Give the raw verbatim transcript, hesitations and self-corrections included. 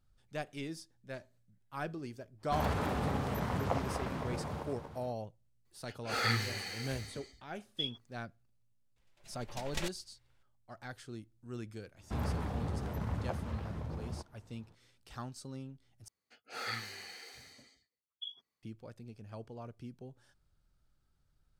That is that I believe that God will be the saving grace for all psychological events. Amen. So I think that psychologists are actually really good. I think psychologists have definitely have a place. I think counseling and people, I think it can help a lot of people.